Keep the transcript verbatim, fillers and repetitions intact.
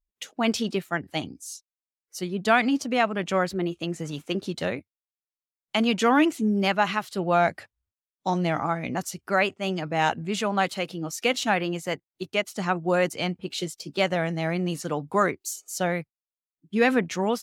twenty different things. So you don't need to be able to draw as many things as you think you do. And your drawings never have to work on their own. That's a great thing about visual note taking or sketchnoting, is that it gets to have words and pictures together and they're in these little groups. So if you ever draw